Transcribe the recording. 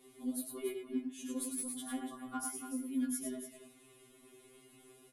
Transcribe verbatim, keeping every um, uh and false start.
Um es zu eben, stoßt zur Teilung massive finanzielle